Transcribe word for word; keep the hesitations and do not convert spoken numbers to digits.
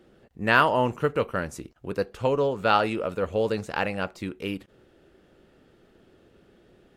now own cryptocurrency, with a total value of their holdings adding up to eight